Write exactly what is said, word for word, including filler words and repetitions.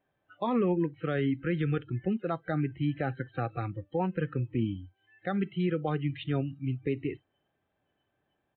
អស់លោកលោកស្រីប្រិយមិត្តកំពុងស្ដាប់កម្មវិធីការសិក្សាតាមប្រព័ន្ធព្រះគម្ពីរកម្មវិធីរបស់យើងខ្ញុំមានពេល